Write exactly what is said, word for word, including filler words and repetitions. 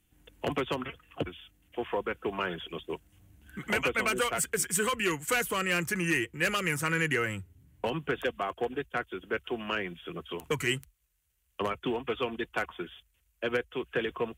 On peut some for Roberto Mines no so. Me me but se hope you first one Anthony ye. Nema me nsane ne de wen. On peut se ba come the taxes better mines no so. Okay. Number two, on peut some the taxes ever to telecom